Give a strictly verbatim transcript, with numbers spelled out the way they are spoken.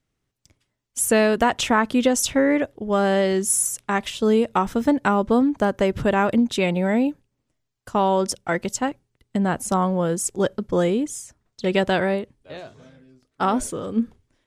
So that track you just heard was actually off of an album that they put out in January called Architect, and that song was Lit Ablaze. Did I get that right? Yeah. Awesome.